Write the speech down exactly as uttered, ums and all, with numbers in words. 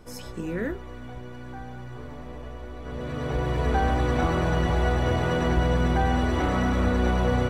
It's here.